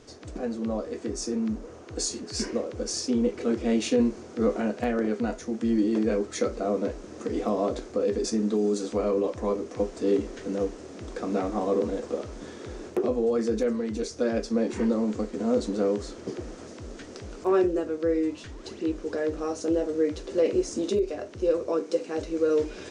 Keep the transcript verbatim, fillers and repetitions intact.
Depends on like if it's in a, like a scenic location or an area of natural beauty, they'll shut down it pretty hard. But if it's indoors as well, like private property, then they'll come down hard on it. But otherwise, they're generally just there to make sure no one fucking hurts themselves. I'm never rude to people going past. I'm never rude to police. You do get the odd dickhead who will